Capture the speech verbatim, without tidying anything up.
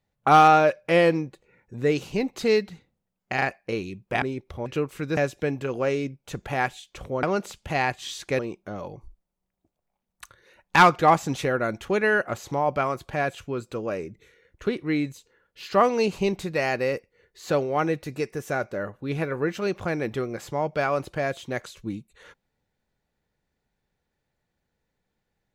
Uh, and they hinted at a bounty point scheduled for this has been delayed to patch twenty. Balance patch scheduling. Oh. Alec Dawson shared on Twitter, a small balance patch was delayed. Tweet reads, strongly hinted at it, so wanted to get this out there. We had originally planned on doing a small balance patch next week.